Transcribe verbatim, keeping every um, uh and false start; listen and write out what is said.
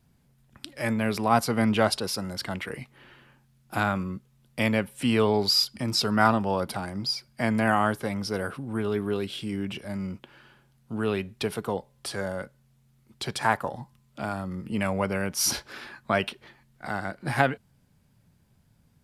and there's lots of injustice in this country. Um, and it feels insurmountable at times. And there are things that are really, really huge and really difficult to to tackle. Um, you know, whether it's like uh, have